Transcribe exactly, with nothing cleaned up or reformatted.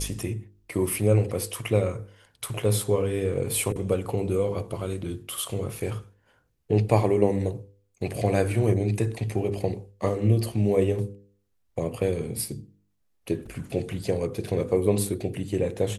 cité, qu'au final, on passe toute la, toute la soirée euh, sur le balcon dehors à parler de tout ce qu'on va faire. On part le lendemain, on prend l'avion et même peut-être qu'on pourrait prendre un autre moyen. Enfin, après, euh, c'est peut-être plus compliqué, on va peut-être qu'on n'a pas besoin de se compliquer la tâche